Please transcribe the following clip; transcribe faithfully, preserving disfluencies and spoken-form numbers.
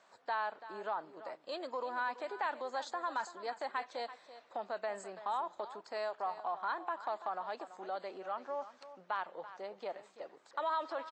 در ایران بوده. این گروه هکری در گذشته هم مسئولیت هک پمپ بنزین ها، خطوط راه آهن و کارخانه های فولاد ایران رو بر عهده گرفته بود. اما همونطور